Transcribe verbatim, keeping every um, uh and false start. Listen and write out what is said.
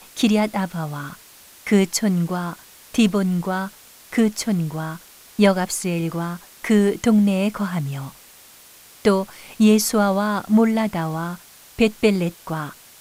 기럇 아바와 그 촌과 디본과 그 촌과 여갑스엘과 그 동네에 거하며 또 예수아와 몰라다와 벳벨렛과